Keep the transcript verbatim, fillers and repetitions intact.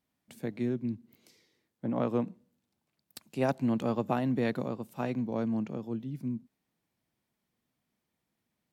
vergilben, wenn eure Gärten und eure Weinberge, eure Feigenbäume und eure Oliven